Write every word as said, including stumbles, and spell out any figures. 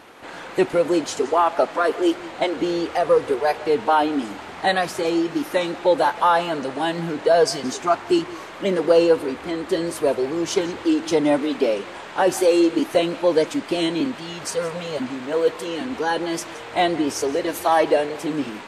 the privilege to walk uprightly and be ever directed by me. And I say, be thankful that I am the one who does instruct thee in the way of repentance, revolution, each and every day. I say, be thankful that you can indeed serve me in humility and gladness, and be solidified unto me.